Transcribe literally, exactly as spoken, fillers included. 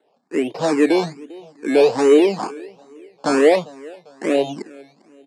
integrity, no hurry, power, and